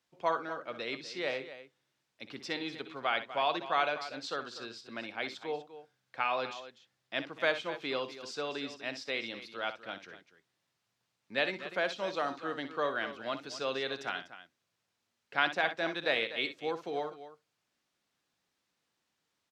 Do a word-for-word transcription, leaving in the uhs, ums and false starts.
partner of the A B C A and continues to provide quality products and services to many high school, college, and professional fields, facilities, and stadiums throughout the country. Netting professionals are improving programs one facility at a time. Contact them today at eight four four,